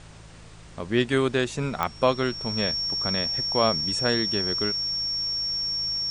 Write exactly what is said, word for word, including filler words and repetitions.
외교 대신 압박을 통해 북한의 핵과 미사일 계획을